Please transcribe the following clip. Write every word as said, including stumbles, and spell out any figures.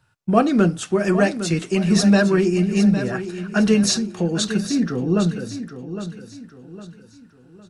Monuments were erected in his memory in India and in Saint Paul's Cathedral, London.